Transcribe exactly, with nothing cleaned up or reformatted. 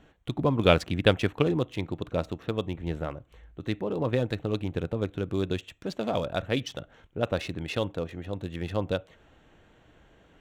Tu Kuba Mrugalski, witam Cię w kolejnym odcinku podcastu Przewodnik w Nieznane. Do tej pory omawiałem technologie internetowe, które były dość przestawałe, archaiczne. Lata siedemdziesiąte, osiemdziesiąte, dziewięćdziesiąte.